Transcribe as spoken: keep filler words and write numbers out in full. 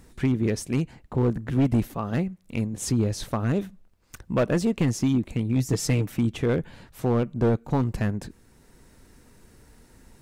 previously called Gridify in C S five. But as you can see, you can use the same feature for the content